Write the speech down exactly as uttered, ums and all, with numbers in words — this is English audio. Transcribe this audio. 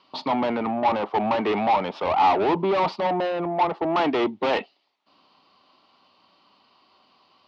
Snowman in the Morning for Monday morning. So I will be on Snowman in the Morning for Monday, but